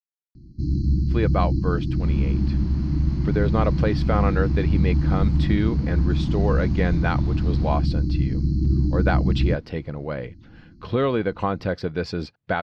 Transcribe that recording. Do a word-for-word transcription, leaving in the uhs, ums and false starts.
About verse twenty-eight. For there is not a place found on earth that he may come to and restore again that which was lost unto you, or that which he had taken away. Clearly the context of this is